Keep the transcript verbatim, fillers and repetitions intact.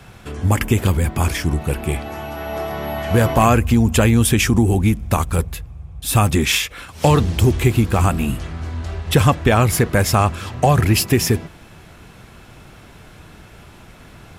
मटके का व्यापार शुरू करके। व्यापार की ऊंचाइयों से शुरू होगी ताकत, साजिश और धोखे की कहानी, जहां प्यार से पैसा और रिश्ते से